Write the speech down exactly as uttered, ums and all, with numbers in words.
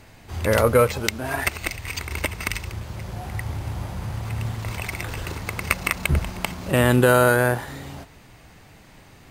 Here, I'll go to the back. And, uh...